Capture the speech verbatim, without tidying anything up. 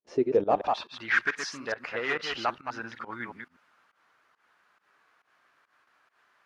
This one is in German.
gelappt. Die Spitzen der Kelchlappen sind grün.